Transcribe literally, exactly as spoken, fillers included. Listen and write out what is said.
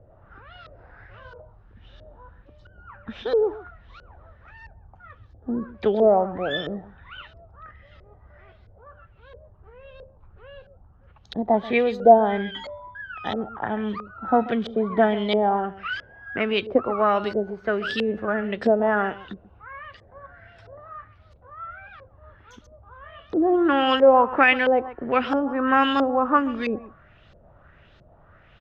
Adorable. I thought she was done. I'm, I'm hoping she's done now. Maybe it took a while because it's so huge for him to come out. Oh no, they're all crying. They're like, we're hungry, Mama, we're hungry.